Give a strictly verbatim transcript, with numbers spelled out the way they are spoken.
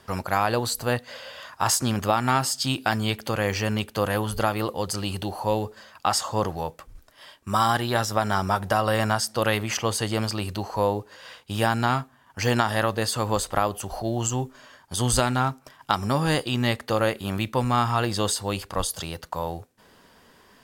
kráľovstve a s ním dvanásti a niektoré ženy, ktoré uzdravil od zlých duchov a z chorôb. Mária, zvaná Magdaléna, z ktorej vyšlo sedem zlých duchov, Jana, žena Herodesovho správcu Chúzu, Zuzana a mnohé iné, ktoré im vypomáhali zo svojich prostriedkov.